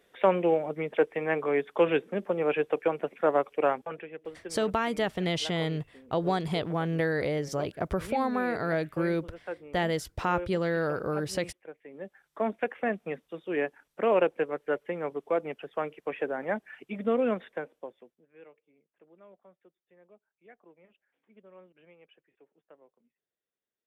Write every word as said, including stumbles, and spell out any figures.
sądu administracyjnego jest korzystny, ponieważ jest to piąta sprawa, która kończy się pozytywnie. So by definition, a one-hit wonder is like a performer or a group that is popular or administracyjny konsekwentnie stosuje proreprywatyzacyjną wykładnię przesłanki posiadania, ignorując w ten sposób wyroki Trybunału Konstytucyjnego, jak również ignorując brzmienie przepisów ustawy o komisji.